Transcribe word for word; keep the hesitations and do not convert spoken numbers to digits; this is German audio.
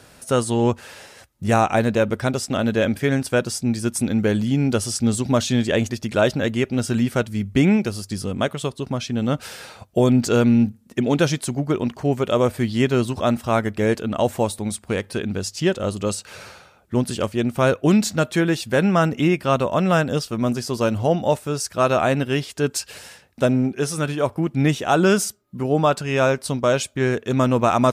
Ist da so, ja, eine der bekanntesten, eine der empfehlenswertesten, die sitzen in Berlin. Das ist eine Suchmaschine, die eigentlich die gleichen Ergebnisse liefert wie Bing. Das ist diese Microsoft-Suchmaschine, ne? Und ähm, im Unterschied zu Google und Co. wird aber für jede Suchanfrage Geld in Aufforstungsprojekte investiert. Also das lohnt sich auf jeden Fall. Und natürlich, wenn man eh gerade online ist, wenn man sich so sein Homeoffice gerade einrichtet, dann ist es natürlich auch gut, nicht alles Büromaterial zum Beispiel immer nur bei Amazon